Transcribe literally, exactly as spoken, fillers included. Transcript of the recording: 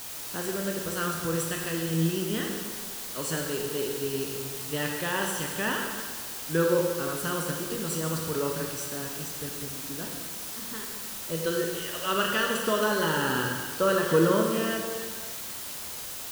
Haz de cuenta que pasamos por esta calle en línea, o sea, de, de, de, de acá hacia acá, luego avanzamos tantito y nos íbamos por la otra que está, que es perpendicular. Ajá. Entonces, abarcamos toda la, toda la colonia,